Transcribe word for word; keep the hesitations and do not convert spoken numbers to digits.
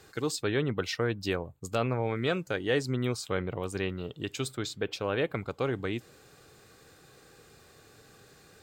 открыл свое небольшое дело. С данного момента я изменил свое мировоззрение. Я чувствую себя человеком, который боится